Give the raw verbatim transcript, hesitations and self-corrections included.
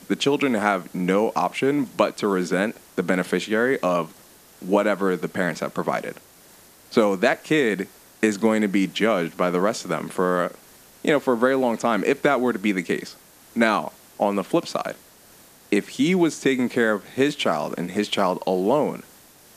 the children have no option but to resent the beneficiary of whatever the parents have provided. So that kid is going to be judged by the rest of them for, you know, for a very long time, if that were to be the case. Now, on the flip side, if he was taking care of his child and his child alone,